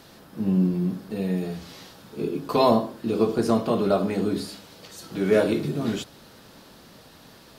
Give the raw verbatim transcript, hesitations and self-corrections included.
euh, quand les représentants de l'armée russe devaient arriver dans le